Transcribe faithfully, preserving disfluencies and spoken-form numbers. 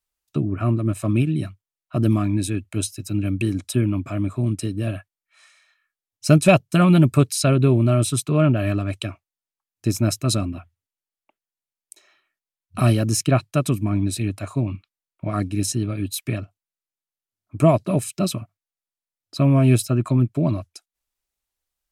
storhandla med familjen, hade Magnus utbrustit under en biltur någon permission tidigare. Sen tvättar de den och putsar och donar och så står den där hela veckan. Tills nästa söndag. Aj hade skrattat åt Magnus irritation och aggressiva utspel. Han pratade ofta så. Som om han just hade kommit på något.